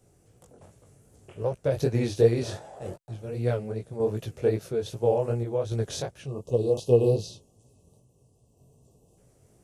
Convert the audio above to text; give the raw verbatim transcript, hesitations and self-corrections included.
a lot better these days. He was very young when he came over to play first of all, and he was an exceptional player, still is.